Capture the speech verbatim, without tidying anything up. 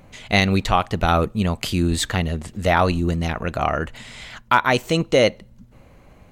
And we talked about, you know, Q's kind of value in that regard. I, I think that